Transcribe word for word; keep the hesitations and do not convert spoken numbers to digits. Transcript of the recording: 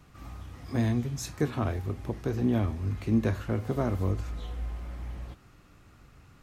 Mae angen sicrhau fod popeth yn iawn cyn dechrau'r cyfarfod.